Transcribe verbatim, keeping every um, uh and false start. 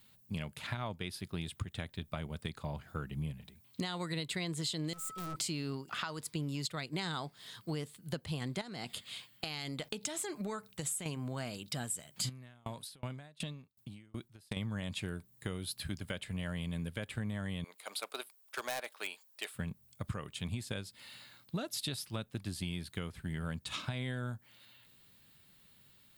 you know, cow basically is protected by what they call herd immunity. Now we're going to transition this into how it's being used right now with the pandemic. And it doesn't work the same way, does it? No. So imagine you, the same rancher, goes to the veterinarian, and the veterinarian comes up with a dramatically different approach. And he says, let's just let the disease go through your entire